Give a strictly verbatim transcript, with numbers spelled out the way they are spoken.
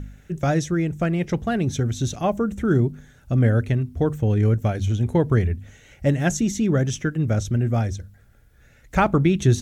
Advisory and financial planning services offered through American Portfolio Advisors Incorporated, an S E C-registered investment advisor. Copper Beech's